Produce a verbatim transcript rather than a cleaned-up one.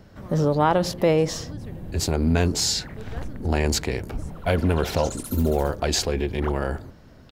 This is a lot of space. It's an immense landscape. I've never felt more isolated anywhere.